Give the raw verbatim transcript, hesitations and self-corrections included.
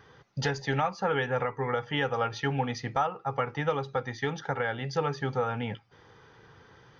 Gestionar el servei de reprografia de l'Arxiu Municipal a partir de les peticions que realitza la ciutadania.